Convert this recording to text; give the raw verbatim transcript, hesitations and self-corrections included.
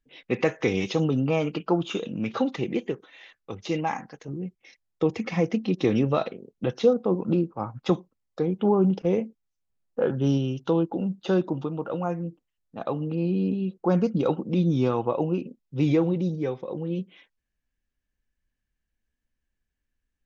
người ta kể cho mình nghe những cái câu chuyện mình không thể biết được ở trên mạng các thứ ấy. Tôi thích hay thích cái kiểu như vậy. Đợt trước tôi cũng đi khoảng chục cái tour như thế, tại vì tôi cũng chơi cùng với một ông anh là ông ấy quen biết nhiều, ông cũng đi nhiều, và ông ấy vì ông ấy đi nhiều và ông ấy